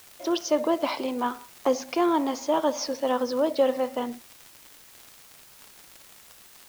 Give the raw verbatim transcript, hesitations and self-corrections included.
Ur ttagad a Ḥlima, azekka ad n-aseɣ ad ssutreɣ zzwaǧ ar baba-m.